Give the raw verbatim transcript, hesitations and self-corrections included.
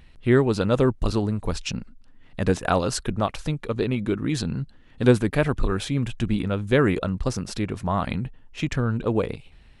Here was another puzzling question, and as Alice could not think of any good reason, and as the caterpillar seemed to be in a very unpleasant state of mind, she turned away.